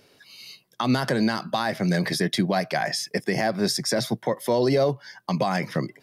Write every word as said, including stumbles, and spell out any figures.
I'm not going to not buy from them because they're two white guys. If they have a successful portfolio, I'm buying from you.